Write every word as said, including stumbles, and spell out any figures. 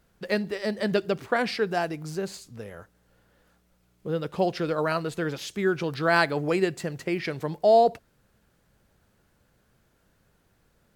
And, and, and the, the pressure that exists there. Within the culture that around us, there's a spiritual drag, a weighted temptation from all